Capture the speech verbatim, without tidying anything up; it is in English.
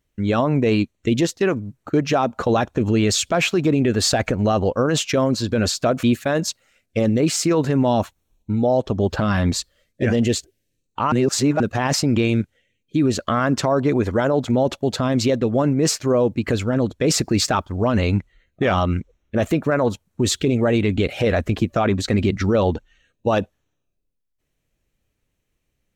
Young, they they just did a good job collectively, especially getting to the second level. Ernest Jones has been a stud defense, and they sealed him off multiple times. And yeah. then just on the, the passing game, he was on target with Reynolds multiple times. He had the one missed throw because Reynolds basically stopped running. Yeah. Um, and I think Reynolds was getting ready to get hit. I think he thought he was going to get drilled. But